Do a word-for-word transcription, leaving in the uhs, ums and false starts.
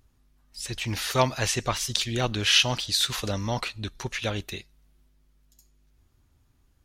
C'est une forme assez particulière de chant qui souffre d'un manque de popularité.